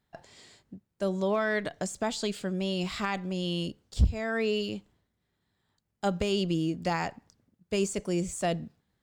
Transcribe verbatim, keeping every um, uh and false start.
the Lord, especially for me, had me carry a baby that basically said,